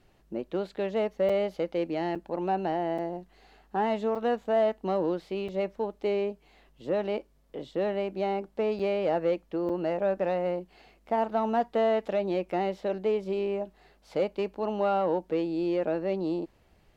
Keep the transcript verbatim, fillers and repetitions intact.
Mais tout ce que j'ai fait, c'était bien pour ma mère. Un jour de fête, moi aussi j'ai fauté. Je l'ai, je l'ai bien payé avec tous mes regrets. Car dans ma tête régnait qu'un seul désir, c'était pour moi au pays revenir.